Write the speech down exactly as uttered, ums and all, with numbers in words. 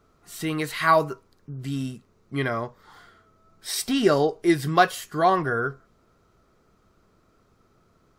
seeing as how the, the you know, steel is much stronger